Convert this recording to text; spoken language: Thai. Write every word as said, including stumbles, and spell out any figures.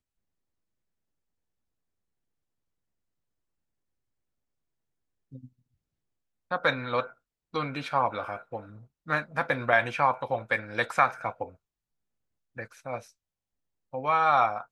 ถ้าเป็นรถรุ่นที่ชอบเหรอครับผมไม่ถ้าเป็นแบรนด์ที่ชอบก็คงเป็น Lexus ครับผม Lexus เพราะว่า